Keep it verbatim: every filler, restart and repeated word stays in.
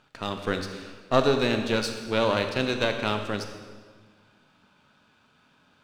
conference, other than just, well, I attended that conference,